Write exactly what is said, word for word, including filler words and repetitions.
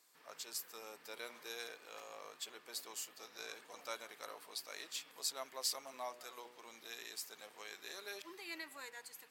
acest teren de uh, cele peste o sută de containere care au fost aici. O să le amplasăm în alte locuri unde este nevoie de ele. Unde e nevoie de aceste